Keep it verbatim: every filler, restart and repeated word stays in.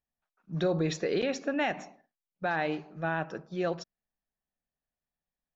Do bist de earste net by wa't it jild